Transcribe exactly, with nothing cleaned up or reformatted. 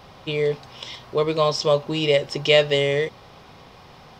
here where we're gonna smoke weed at together.